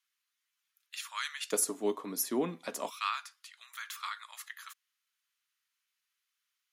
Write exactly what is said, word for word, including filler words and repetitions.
Ich freue mich, dass sowohl Kommission als auch Rat die Umweltfragen aufgegriffen haben.